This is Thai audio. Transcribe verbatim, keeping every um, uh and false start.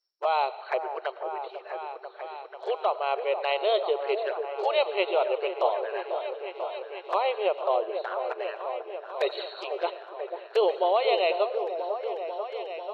ว่าใครเป็นผู้นำคู่วิธีนะคู่ต่อมาเป็นไนเนอร์เจอเพเทียร์คู่นี้เพเทียร์จะเป็นต่อเลยนะเขาให้เพียบต่ออยู่สามคะแนนแต่จริงๆก็คือผมมองว่ายังไงก็